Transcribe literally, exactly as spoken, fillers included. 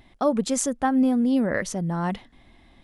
Oh, but just a thumbnail nearer, said Nod.